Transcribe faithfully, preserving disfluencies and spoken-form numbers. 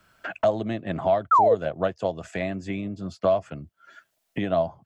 element in hardcore that writes all the fanzines and stuff. And, you know,